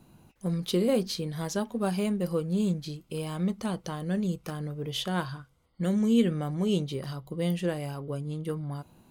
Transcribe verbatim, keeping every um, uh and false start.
Omu kiro eki nihaza kubaho embeho nyingi eya mita ataano n'etaano buri shaaha n'omwirima mwingi ahakuba enjura yagwa nyingi omu mwaka.